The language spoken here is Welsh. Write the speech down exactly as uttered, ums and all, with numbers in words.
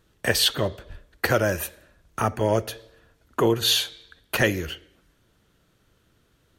esgob, cyrredd, a bod, gwrs, ceir.